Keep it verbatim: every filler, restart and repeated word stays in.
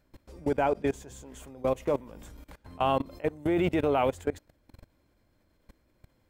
without the assistance from the Welsh Government. Um, it really did allow us to